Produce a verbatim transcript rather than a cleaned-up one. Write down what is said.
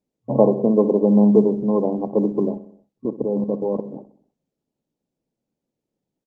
apareciendo brevemente desnuda en la película, sufre un divorcio.